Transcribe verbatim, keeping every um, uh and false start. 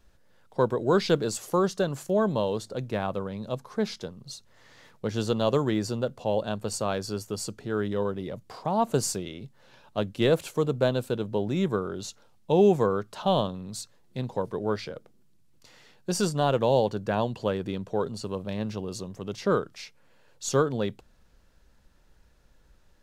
Corporate worship is first and foremost a gathering of Christians, which is another reason that Paul emphasizes the superiority of prophecy, a gift for the benefit of believers, over tongues in corporate worship. This is not at all to downplay the importance of evangelism for the church. Certainly,